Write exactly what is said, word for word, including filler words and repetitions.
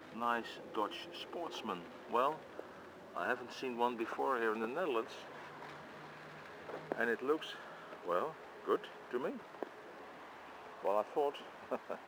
Nice Dutch Sportsman. Well, I haven't seen one before here in the Netherlands, and it looks, well, good to me. Well, I thought